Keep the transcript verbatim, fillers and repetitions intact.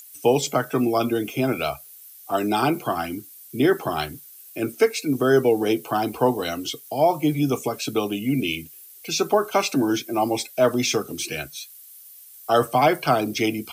full-spectrum lender in Canada, our non-prime, near-prime, and fixed and variable rate prime programs all give you the flexibility you need to support customers in almost every circumstance. Our five-time J D